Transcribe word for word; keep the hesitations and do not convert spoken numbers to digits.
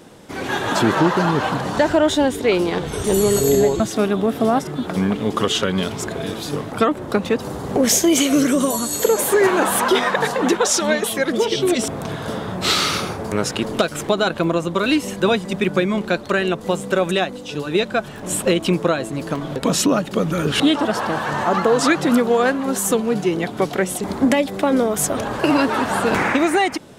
Цветы, конечно. Да, хорошее настроение. На свою любовь и ласку. Украшения, скорее всего. Коробку конфет. Усы, серебро. Трусы, носки. Дешево и сердито. Носки. Так, с подарком разобрались. Давайте теперь поймем, как правильно поздравлять человека с этим праздником. Послать подальше. Едь в Ростов. Одолжить у него энную сумму денег попросить. Дать по носу. Вот и все. И вы знаете,